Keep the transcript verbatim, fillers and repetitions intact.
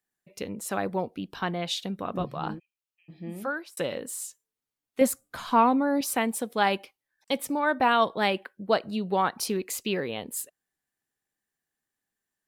and so I won't be punished and blah, blah, mm-hmm. blah. Mm-hmm. Versus this calmer sense of like, it's more about like what you want to experience.